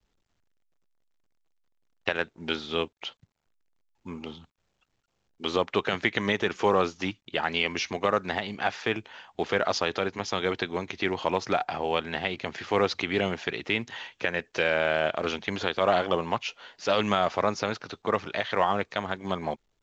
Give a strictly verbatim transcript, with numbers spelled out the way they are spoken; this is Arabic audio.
تلات بالظبط. بالظبط. بالظبط. وكان في كمية الفرص دي، يعني مش مجرد نهائي مقفل وفرقة سيطرت مثلا وجابت اجوان كتير وخلاص، لا هو النهائي كان فيه فرص كبيرة من فرقتين. كانت آه، أرجنتين مسيطرة أغلب الماتش، بس أول ما فرنسا مسكت الكرة في الآخر وعملت كام هجمة الموضوع